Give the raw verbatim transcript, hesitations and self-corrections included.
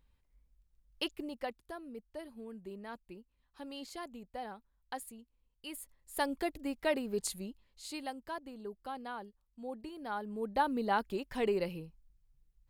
ਇੱਕ ਨਿਕਟਤਮ ਮਿੱਤਰ ਹੋਣ ਦੇ ਨਾਤੇ, ਹਮੇਸ਼ਾ ਦੀ ਤਰ੍ਹਾਂ ਅਸੀਂ ਇਸ ਸੰਕਟ ਦੀ ਘੜੀ ਵਿੱਚ ਵੀ ਸ੍ਰੀਲੰਕਾ ਦੇ ਲੋਕਾਂ ਨਾਲ ਮੋਢੇ ਨਾਲ ਮੋਢਾ ਮਿਲਾ ਕੇ ਖੜ੍ਹੇ ਰਹੇ।